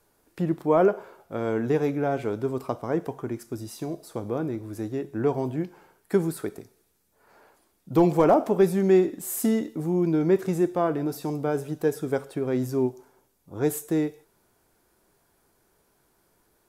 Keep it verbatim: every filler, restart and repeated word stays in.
pile poil euh, les réglages de votre appareil pour que l'exposition soit bonne et que vous ayez le rendu que vous souhaitez. Donc voilà, pour résumer, si vous ne maîtrisez pas les notions de base, vitesse, ouverture et I S O, restez